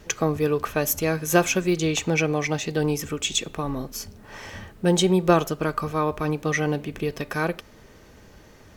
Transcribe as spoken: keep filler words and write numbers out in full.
w wielu kwestiach, zawsze wiedzieliśmy, że można się do niej zwrócić o pomoc. Będzie mi bardzo brakowało pani Bożeny bibliotekarki.